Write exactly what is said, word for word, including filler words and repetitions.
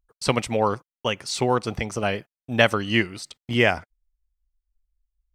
so much more like swords and things that I never used. Yeah.